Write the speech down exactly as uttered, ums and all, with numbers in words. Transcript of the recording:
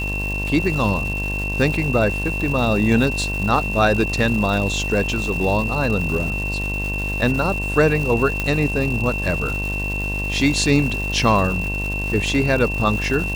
Keeping on, thinking by fifty mile units, not by the ten mile stretches of Long Island runs, and not fretting over anything whatever. She seemed charmed. If she had a puncture,